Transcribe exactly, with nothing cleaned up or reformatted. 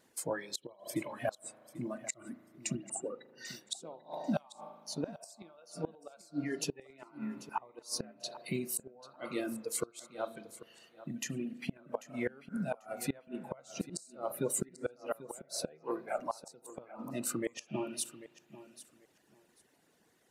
for you as well if you don't have an electronic tuning fork. So, uh, so that's you know that's a little lesson here today on how to set A four again, the first F for the first in tuning piano button here. Uh, if you have any questions, uh, feel free to visit our website where we've got lots of uh, information on this.